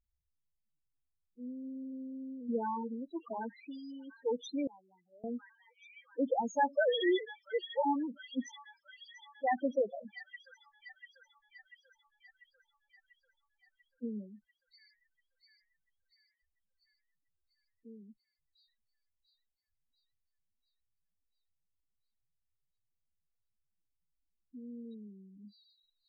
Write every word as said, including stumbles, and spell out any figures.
उम, यार ये तो काफ़ी सोचने वाला है। एक ऐसा जिसको हम क्या कहते हैं? हुँ, हुँ, हुँ।